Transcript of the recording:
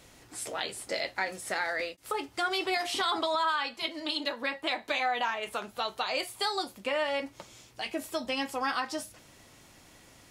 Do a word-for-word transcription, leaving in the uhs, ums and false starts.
sliced it. I'm sorry. It's like Gummy Bear Shambhala. I didn't mean to rip their paradise. I'm so sorry. It still looks good. I can still dance around. I just...